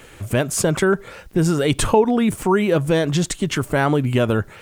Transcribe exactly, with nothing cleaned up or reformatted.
Event Center. This is a totally free event just to get your family together